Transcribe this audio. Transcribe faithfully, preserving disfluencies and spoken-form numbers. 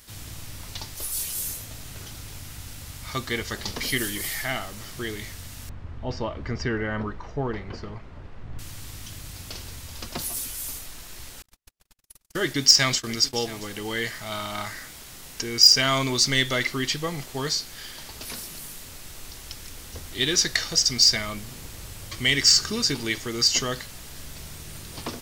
how good of a computer you have, really. Also, consider that I'm recording, so. Very good sounds from this Volvo, by the way. Uh, the sound was made by Koriichi Bum, of course. It is a custom sound made exclusively for this truck.